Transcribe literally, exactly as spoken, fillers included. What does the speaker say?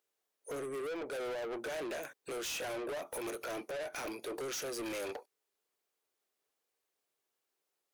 Orubiri rw'omugabe wa Buganda nirushangwa omuri Kampala aha mutwe gw'orushozi Mengo.